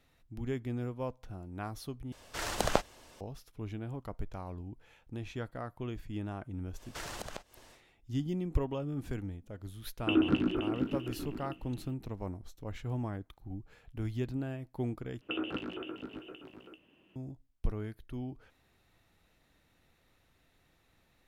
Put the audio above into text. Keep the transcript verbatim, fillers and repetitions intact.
bude generovat násobně post vloženého kapitálu než jakákoliv jiná investice. Jediným problémem firmy tak zůstává právě ta vysoká koncentrovanost vašeho majetku do jedné konkrétní projektu